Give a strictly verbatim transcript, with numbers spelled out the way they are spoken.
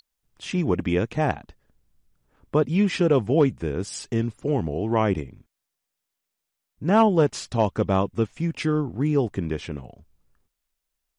She would be a cat. But you should avoid this in formal writing. Now let's talk about the future real conditional.